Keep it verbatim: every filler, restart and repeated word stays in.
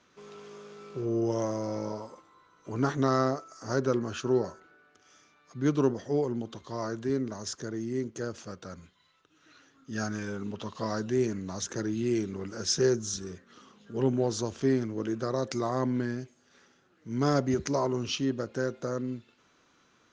و ونحن هذا المشروع بيضرب حقوق المتقاعدين العسكريين كافة، يعني المتقاعدين العسكريين والأساتذة والموظفين والإدارات العامة ما بيطلع لهم شي بتاتا